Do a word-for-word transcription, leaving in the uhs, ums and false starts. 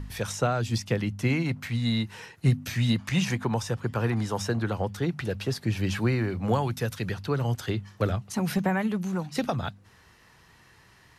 faire ça jusqu'à l'été, et puis, et, puis, et puis je vais commencer à préparer les mises en scène de la rentrée, et puis la pièce que je vais jouer, moi, au Théâtre Hébertot à la rentrée. Voilà. Ça vous fait pas mal de boulot. C'est pas mal.